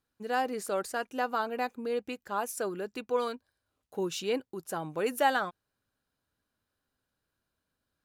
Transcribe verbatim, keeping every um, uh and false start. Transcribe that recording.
रा रिसॉर्ट्सांतल्या वांगड्यांक मेळपी खास सवलती पळोवन खोशयेन उचांबळीत जालां हांव.